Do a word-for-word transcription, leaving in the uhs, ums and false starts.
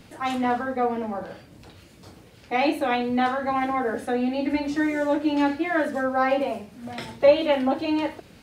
I never go in order. Okay, so I never go in order. So you need to make sure you're looking up here as we're writing. Baden, looking at